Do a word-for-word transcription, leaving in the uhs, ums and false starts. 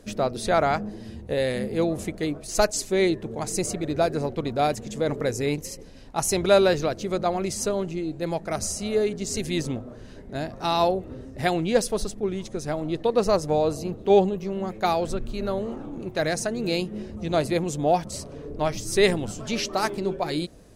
Estado do Ceará, é, eu fiquei satisfeito com a sensibilidade das autoridades que tiveram presentes. A Assembleia Legislativa dá uma lição de democracia e de civismo, né, ao reunir as forças políticas, reunir todas as vozes em torno de uma causa que não interessa a ninguém, de nós vermos mortes, nós sermos destaque no país.